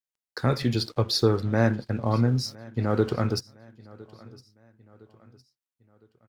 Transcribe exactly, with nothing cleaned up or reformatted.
Can't you just observe men and omens in order to understand?